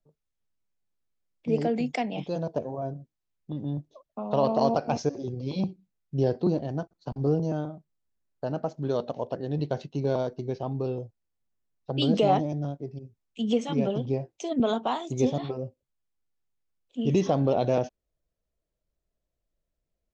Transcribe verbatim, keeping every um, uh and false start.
Jadi ya, kaldu ikan ya? Itu enak tekwan. Mm-mm. Kalau otak-otak Oh, asli ini, dia tuh yang enak sambelnya. Karena pas beli otak-otak ini dikasih tiga, tiga sambel. Sambelnya tiga, semuanya enak ini. tiga Iya, sambal. tiga. Itu sambal apa Tiga aja? sambel. Tiga Jadi sambel sambal. ada